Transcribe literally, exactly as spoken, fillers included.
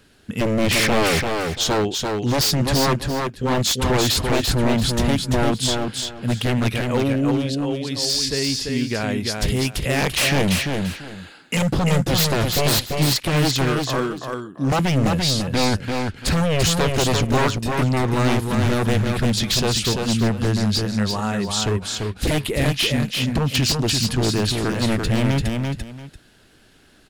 in this show. So, so listen to it, to it once, twice, three times, take notes. And again, like I always, always say to you guys, take action. Implement the stuff. These, these guys are, are, are loving this. They're telling you stuff that has worked in their life and how they've become successful in their business and their lives. So take action and don't just listen to it as for entertainment.